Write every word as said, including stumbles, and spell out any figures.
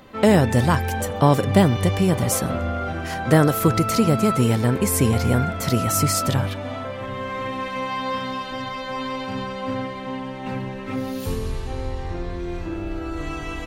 Ödelagt av Bente Pedersen. Den fyrtiotredje delen i serien Tre systrar.